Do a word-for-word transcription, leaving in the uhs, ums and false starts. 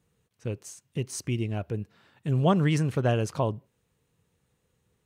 So it's it's speeding up. And, and one reason for that is called